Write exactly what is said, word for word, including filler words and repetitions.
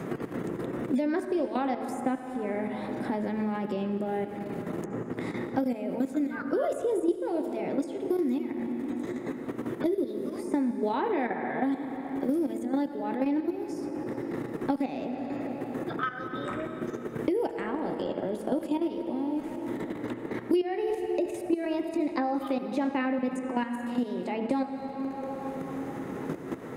There must be a lot of stuff here, because I'm lagging, but... Okay, what's in there? Ooh, I see a zebra over there. Let's try to go in there. Ooh, some water. Ooh, is there, like, water animals? Okay. Ooh, alligators. Okay, well... We already experienced an elephant jump out of its glass cage. I don't...